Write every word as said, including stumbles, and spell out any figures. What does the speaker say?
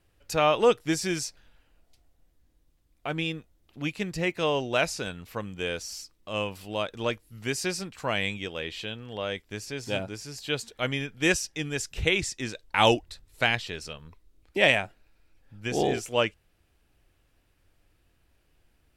uh, look, this is, I mean, we can take a lesson from this of like, like this isn't triangulation. Like this isn't, yeah. this is just, I mean, this in this case is out fascism. Yeah. Yeah. This well, is like,